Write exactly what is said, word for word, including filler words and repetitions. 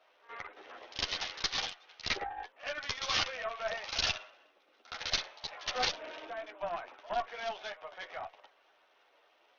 Enemy U A V overhead. Standing by. Marking L Z for pickup.